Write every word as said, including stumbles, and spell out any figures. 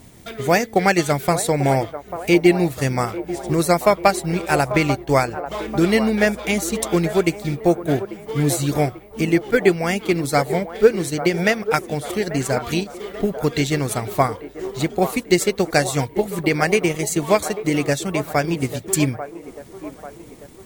Voyez comment les enfants sont morts. Aidez-nous vraiment. Nos enfants passent nuit à la belle étoile. Donnez-nous même un site au niveau de Kimpoko. Nous irons. Et le peu de moyens que nous avons peut nous aider même à construire des abris pour protéger nos enfants. Je profite de cette occasion pour vous demander de recevoir cette délégation des familles des victimes.